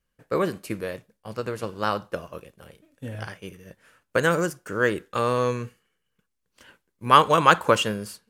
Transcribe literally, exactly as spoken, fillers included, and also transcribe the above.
but it wasn't too bad. Although there was a loud dog at night. Yeah, I hated it. But no, it was great. Um, my one of my questions